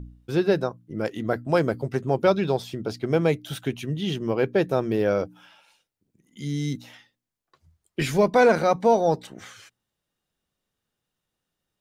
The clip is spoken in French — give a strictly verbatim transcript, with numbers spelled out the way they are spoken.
The Dead, hein. Il m'a il m'a moi, il m'a complètement perdu dans ce film parce que même avec tout ce que tu me dis, je me répète, hein, mais heu, il je vois pas le rapport entre